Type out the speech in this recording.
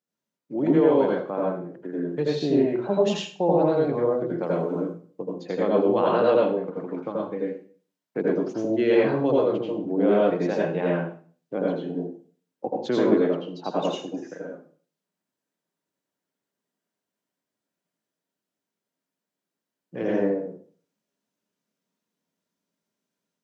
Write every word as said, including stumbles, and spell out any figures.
오히려 약간 그 회식 하고 싶어 하는 경우도 있더라고요. 제가 너무 안 하다 보니까 그렇기도 한데 그래도 두 개에 한 번은 좀 모여야 되지 않냐 그래가지고 억지로 내가 좀 잡아주고 있어요. 네.